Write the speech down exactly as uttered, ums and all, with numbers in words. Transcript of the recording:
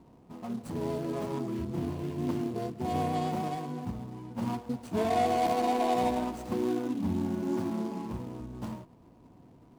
until we meet again. Happy trails to you.